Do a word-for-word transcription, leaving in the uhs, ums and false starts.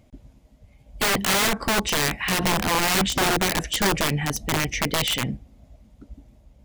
In our culture, having a large number of children has been a tradition.